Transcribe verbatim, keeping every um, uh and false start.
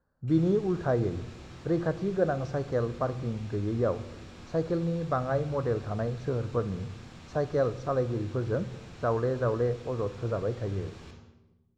बिनि उल्थायै रैखाथि गोनां साइकेल पार्किं गैयैयाव साइकेलनि बाङाइ मडेल थानाय सोहोरफोरनि साइकेल सालायगिरिफोरजों जावले-जावले अजद होजाबाय थायो।